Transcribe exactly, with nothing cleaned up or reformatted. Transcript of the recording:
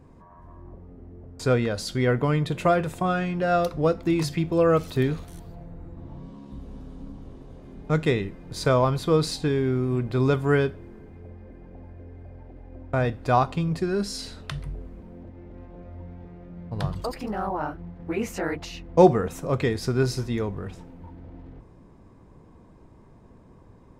So yes, we are going to try to find out what these people are up to. Okay, so I'm supposed to deliver it by docking to this? Hold on. Okinawa. Research. Oberth. Okay, so this is the Oberth.